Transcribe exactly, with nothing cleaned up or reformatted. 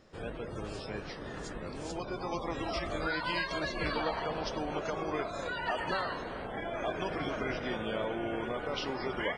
Ну, вот эта вот разрушительная деятельность привела к тому, что у Накамуры одна, одно предупреждение, а у Наташи уже два.